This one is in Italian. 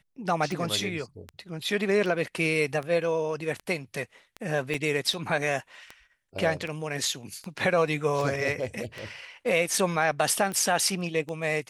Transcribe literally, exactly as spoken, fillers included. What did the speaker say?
No, ma ti Cinema che hai consiglio, visto? ti consiglio di vederla perché è davvero divertente eh, vedere, insomma, che Eh. chiaramente non muore nessuno, però dico, è, è- è, insomma, è abbastanza simile come